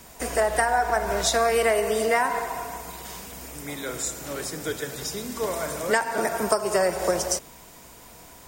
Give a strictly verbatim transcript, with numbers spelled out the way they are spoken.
Se trataba cuando yo era edila. ¿mil novecientos ochenta y cinco? No, no, un poquito después.